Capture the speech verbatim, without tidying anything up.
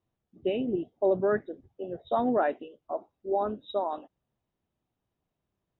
Daly collaborated in the songwriting of one song.